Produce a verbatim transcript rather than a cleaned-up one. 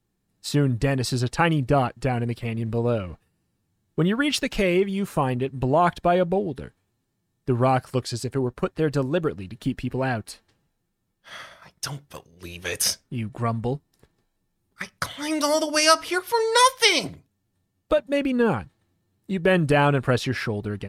Soon Dennis is a tiny dot down in the canyon below. When you reach the cave, you find it blocked by a boulder. The rock looks as if it were put there deliberately to keep people out. I don't believe it. You grumble. I climbed all the way up here for nothing! But maybe not. You bend down and press your shoulder against